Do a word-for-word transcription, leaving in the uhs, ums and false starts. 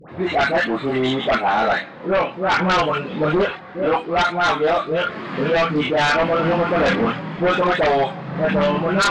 วิธีการแพ็คหมูตัวนี้มีปัญหาอะไรโรครากเน่ามันมันเยอะโรครากเน่าเยอะเยอะหรือเราฉีดยาก็มันมันก็เลยหมดเพื่อต้องไม่โตไม่โตมันเน่า